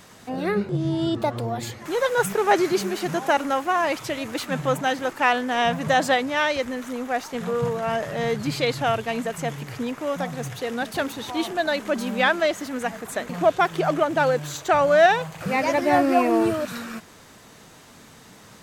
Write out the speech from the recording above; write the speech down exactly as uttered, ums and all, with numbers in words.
I tatuaż. Niedawno sprowadziliśmy się do Tarnowa i chcielibyśmy poznać lokalne wydarzenia. Jednym z nich właśnie była dzisiejsza organizacja pikniku, także z przyjemnością przyszliśmy, no i podziwiamy, jesteśmy zachwyceni. Chłopaki oglądały pszczoły. Jak, Jak robią miód.